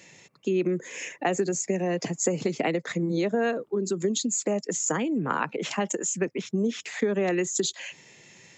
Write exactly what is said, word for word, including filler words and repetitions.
geben. Also das wäre tatsächlich eine Premiere und so wünschenswert es sein mag. Ich halte es wirklich nicht für realistisch,